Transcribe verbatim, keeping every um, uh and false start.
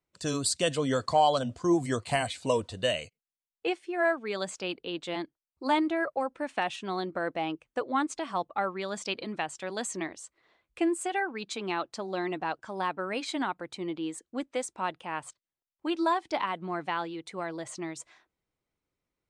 to schedule your call and improve your cash flow today. If you're a real estate agent, lender, or professional in Burbank that wants to help our real estate investor listeners, consider reaching out to learn about collaboration opportunities with this podcast. We'd love to add more value to our listeners,